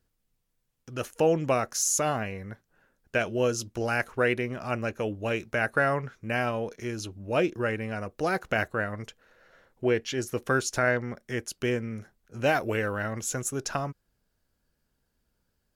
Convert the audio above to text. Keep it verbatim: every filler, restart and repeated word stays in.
the phone box sign that was black writing on like a white background now is white writing on a black background, which is the first time it's been that way around since the Tom